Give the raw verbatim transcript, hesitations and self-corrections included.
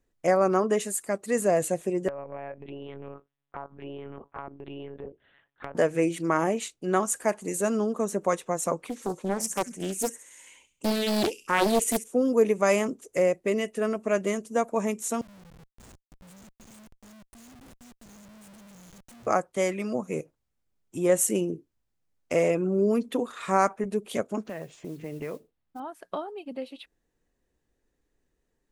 Ela não deixa cicatrizar, essa ferida ela vai abrindo, abrindo, abrindo, cada vez mais, não cicatriza nunca, você pode passar o que for, que não cicatriza, e aí esse fungo ele vai é, penetrando para dentro da corrente sanguínea até ele morrer. E assim, é muito rápido que acontece, entendeu? Nossa, ô amiga, deixa eu te